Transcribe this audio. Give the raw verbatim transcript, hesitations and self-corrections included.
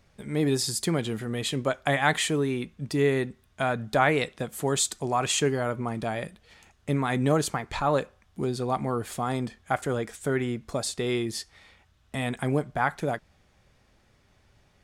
maybe this is too much information, but I actually did a diet that forced a lot of sugar out of my diet. And my, I noticed my palate was a lot more refined after like thirty plus days. And I went back to that.